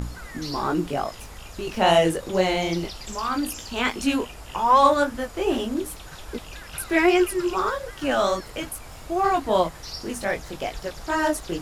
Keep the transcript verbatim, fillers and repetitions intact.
mom guilt. Because when moms can't do all of the things, experience mom guilt. It's horrible. We start to get depressed. We